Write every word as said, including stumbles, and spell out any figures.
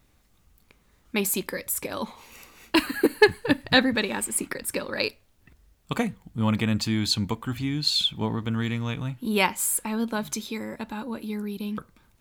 My secret skill. Everybody has a secret skill, right? Okay, we want to get into some book reviews, what we've been reading lately? Yes, I would love to hear about what you're reading.